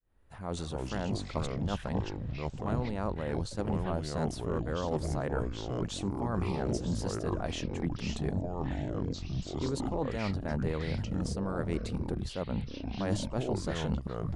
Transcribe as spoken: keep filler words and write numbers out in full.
Houses of friends cost me nothing. My only outlay was seventy-five cents for a barrel of cider, which some farmhands insisted I should treat them to. He was called down to Vandalia in the summer of eighteen thirty-seven by a special session